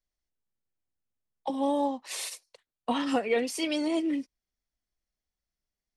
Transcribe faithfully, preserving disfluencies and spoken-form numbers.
어. 아 열심히는 했는